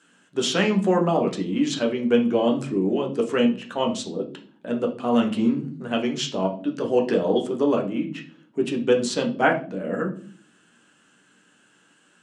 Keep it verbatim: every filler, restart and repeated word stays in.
The same formalities having been gone through at the French consulate, and the palanquin having stopped at the hotel for the luggage, which had been sent back there,